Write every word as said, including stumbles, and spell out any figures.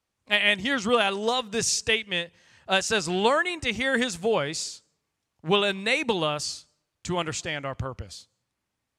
And here's really, I love this statement. Uh, it says, learning to hear his voice will enable us to understand our purpose.